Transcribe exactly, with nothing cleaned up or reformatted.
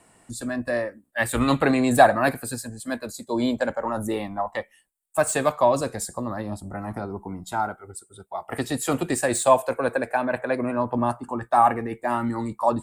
semplicemente, adesso non per minimizzare, ma non è che fosse semplicemente il sito internet per un'azienda, ok? Faceva cose che secondo me io non saprei neanche da dove cominciare per queste cose qua, perché ci sono tutti, sai, i software con le telecamere che leggono in automatico le targhe dei camion, i codici,